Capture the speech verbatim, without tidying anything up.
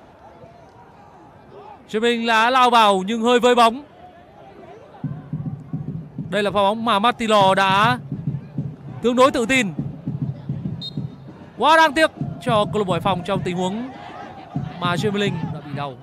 Chiến binh đã lao vào nhưng hơi với bóng. Đây là pha bóng mà Martilo đã tương đối tự tin. Quá đáng tiếc cho câu lạc bộ Hải Phòng trong tình huống mà Chiến binh đã bị đau.